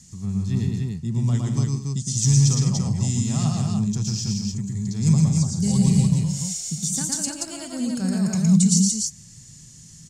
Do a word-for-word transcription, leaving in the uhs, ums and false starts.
그건지 이분 말고도 이 기준점이 어디냐 문자 주시는 분이 굉장히 많았어요. 네. 어디 어디? 기상청에 확인해 보니까요. 경주시